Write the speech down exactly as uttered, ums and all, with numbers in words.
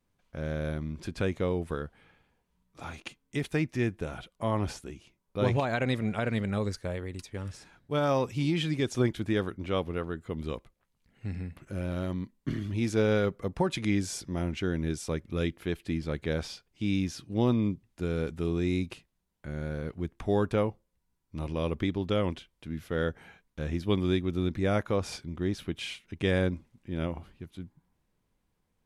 um, to take over. Like, if they did that, honestly. Like, well, why? I don't even I don't even know this guy, really, to be honest. Well, he usually gets linked with the Everton job whenever it comes up. Mm-hmm. Um, he's a, a Portuguese manager in his like late fifties, I guess. He's won the the league uh, with Porto. Not a lot of people don't, to be fair. Uh, he's won the league with Olympiacos in Greece, which again, you know, you have to